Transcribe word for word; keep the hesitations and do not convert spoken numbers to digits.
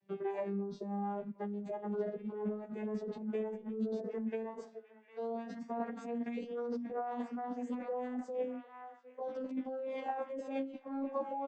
Otro tipo de aves como